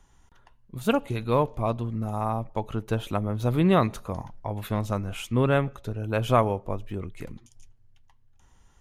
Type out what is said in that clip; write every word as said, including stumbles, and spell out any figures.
"Wzrok jego padł na pokryte szlamem zawiniątko, obwiązane sznurem, które leżało pod biurkiem."